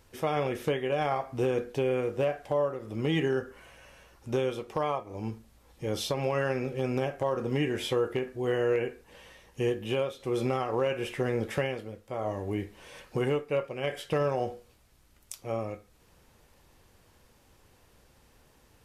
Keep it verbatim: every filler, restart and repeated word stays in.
Finally figured out that uh, that part of the meter, there's a problem, you know, somewhere in, in that part of the meter circuit where it it just was not registering the transmit power. We we hooked up an external uh,